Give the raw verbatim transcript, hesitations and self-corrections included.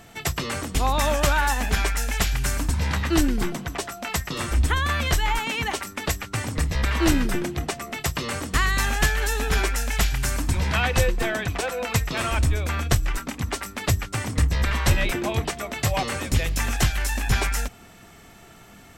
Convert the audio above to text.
All right. Mm. Hiya, baby. Mm. United, there is little we cannot do in a post of cooperative venture.